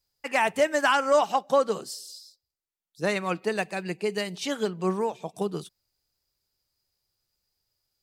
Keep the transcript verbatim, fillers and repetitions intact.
اعتمد على الروح القدس زي ما قلت لك قبل كده، انشغل بالروح القدس.